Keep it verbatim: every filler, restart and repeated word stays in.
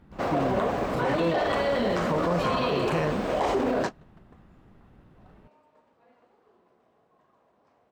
เขาก็เห็นเป็นแค่